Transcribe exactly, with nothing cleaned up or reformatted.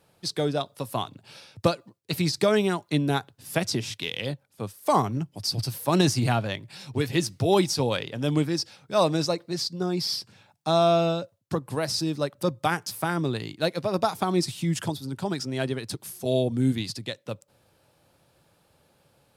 just goes out for fun. But if he's going out in that fetish gear for fun, what sort of fun is he having with his boy toy? And then with his, oh, and there's like this nice, uh, progressive, like the Bat family. Like the Bat family is a huge concept in the comics, and the idea that it took four movies to get the